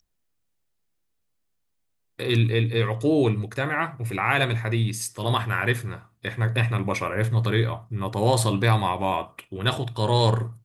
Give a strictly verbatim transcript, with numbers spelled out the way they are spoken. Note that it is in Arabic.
ال- ال- العقول مجتمعة، وفي العالم الحديث طالما احنا عرفنا، احنا احنا البشر عرفنا طريقة نتواصل بها مع بعض وناخد قرار